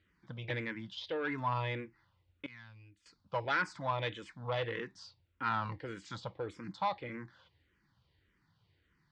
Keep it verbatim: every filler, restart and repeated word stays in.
at the beginning of each storyline. And the last one, I just read it, um, because it's just a person talking.